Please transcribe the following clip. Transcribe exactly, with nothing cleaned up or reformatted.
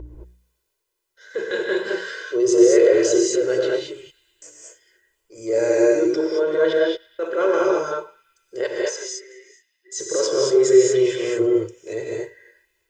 Pois é, cara, essa cena aqui. E aí eu tô com uma viagem pra lá, né? Esse, esse próximo mês aí de junho, né?